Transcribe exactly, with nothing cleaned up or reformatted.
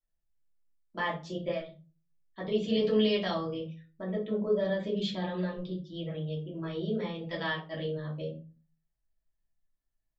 बातचीत है। हाँ तो इसीलिए तुम लेट आओगे। मतलब तुमको जरा से भी शर्म नाम की चीज नहीं है कि मई मैं इंतजार कर रही हूँ यहाँ पे।